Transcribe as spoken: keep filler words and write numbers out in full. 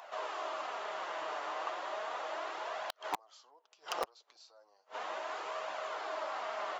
маршрутки расписание